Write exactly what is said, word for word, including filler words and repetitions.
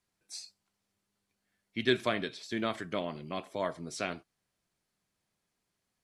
He did find it soon after dawn and not far from the St.